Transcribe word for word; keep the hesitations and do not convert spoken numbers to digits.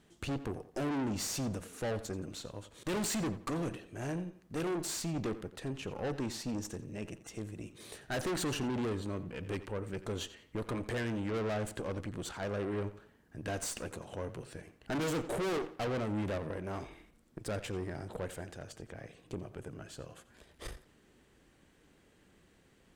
people only see the faults in themselves. They don't see the good, man. They don't see their potential. All they see is the negativity. I think social media is not a big part of it because you're comparing your life to other people's highlight reel, and that's like a horrible thing. And there's a quote I want to read out right now. It's actually uh, quite fantastic. I came up with it myself.